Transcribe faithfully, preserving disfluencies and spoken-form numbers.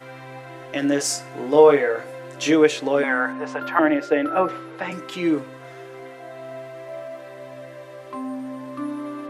And this lawyer, Jewish lawyer, this attorney is saying, oh, thank you.